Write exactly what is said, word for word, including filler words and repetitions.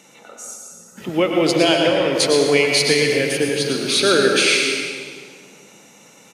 What was not known until Wayne State had finished the research